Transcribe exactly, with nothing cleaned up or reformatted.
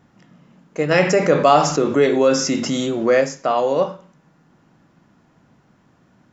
Can I take a bus to Great World City West Tower